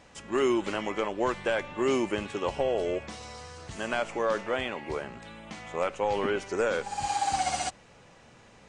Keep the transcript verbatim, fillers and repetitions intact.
groove, and then we're going to work that groove into the hole, and then that's where our drain will go in. So that's all there is to that.